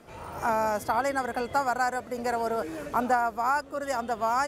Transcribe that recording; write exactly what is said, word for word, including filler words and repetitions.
ஸ்டாலின் அவர்கள் தான் வர்றாரு அப்படிங்கிற ஒரு அந்த வாக்குறுதி அந்த வா